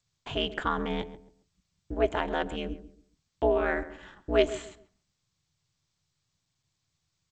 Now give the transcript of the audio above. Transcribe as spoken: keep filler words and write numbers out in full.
hate comment with I love you, or with